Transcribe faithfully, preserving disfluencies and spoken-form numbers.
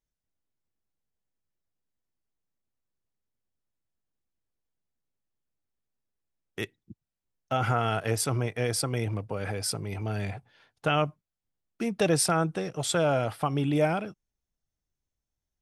Eh, Ajá, eso, mi- esa misma, pues, esa misma es. Está interesante, o sea, familiar.